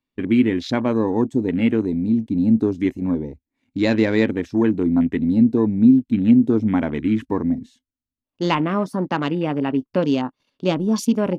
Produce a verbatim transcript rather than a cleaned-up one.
servir el sábado ocho de enero de mil quinientos diecinueve, y ha de haber de sueldo y mantenimiento mil quinientos maravedís por mes. La nao Santa María de la Victoria le había sido retirada